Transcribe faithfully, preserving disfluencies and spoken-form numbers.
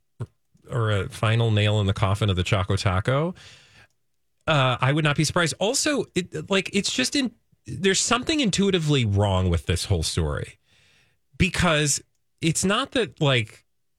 or a final nail in the coffin of the Choco Taco, uh, I would not be surprised. Also, it, like it's just in there's something intuitively wrong with this whole story, because it's not that like